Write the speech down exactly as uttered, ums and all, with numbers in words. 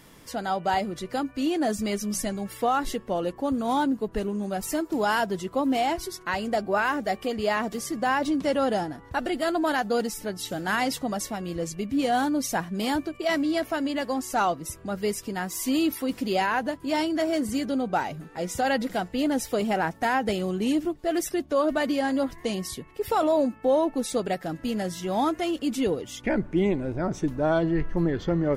O bairro de Campinas, mesmo sendo um forte polo econômico pelo número acentuado de comércios, ainda guarda aquele ar de cidade interiorana, abrigando moradores tradicionais como as famílias Bibiano, Sarmento e a minha família Gonçalves, uma vez que nasci e fui criada e ainda resido no bairro. A história de Campinas foi relatada em um livro pelo escritor Bariane Hortêncio, que falou um pouco sobre a Campinas de ontem e de hoje. Campinas é uma cidade que começou em mil